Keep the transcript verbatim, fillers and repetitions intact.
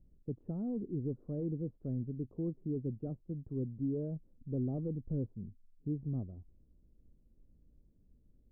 The child is afraid of a stranger because he is adjusted to a dear, beloved person, his mother.